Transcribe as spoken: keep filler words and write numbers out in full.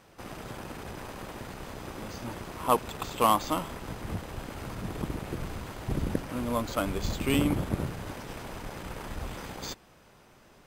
Hauptstraße, running alongside this stream.